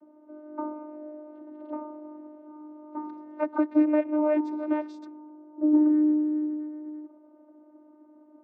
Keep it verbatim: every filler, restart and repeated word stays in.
I quickly made my way to the next.